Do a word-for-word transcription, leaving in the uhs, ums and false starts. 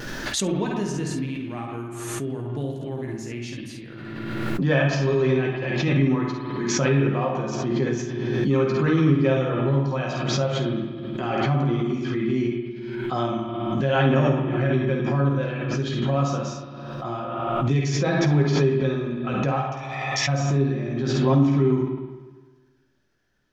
So what does this mean, Robert, for both organizations here? Yeah, absolutely, and I, I can't be more excited about this because, you know, it's bringing together a world-class perception uh, company, E three D, um, that I know, you know, having been part of that acquisition process, uh, the extent to which they've been adopted, tested, and just run through